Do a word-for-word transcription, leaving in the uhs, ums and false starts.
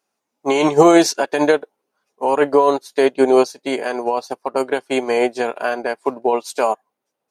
Nienhuis attended Oregon State University and was a photography major and a football star.